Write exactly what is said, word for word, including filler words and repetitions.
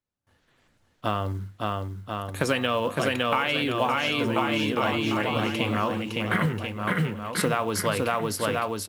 Um, um, um, because I know, because like, I know, I, I, I, I, I, I, I came out, and it came out, came out, came out. So that was like, so that was like, so that was.